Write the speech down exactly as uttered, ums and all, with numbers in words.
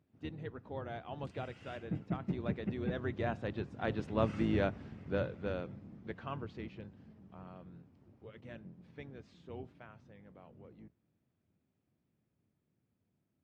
Didn't hit record. I almost got excited and talked to you like I do with every guest. I just, I just love the, uh, the, the, the conversation. Um, again, thing that's so fascinating about what you.